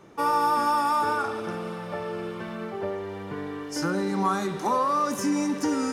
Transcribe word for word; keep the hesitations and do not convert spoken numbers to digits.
最mai poți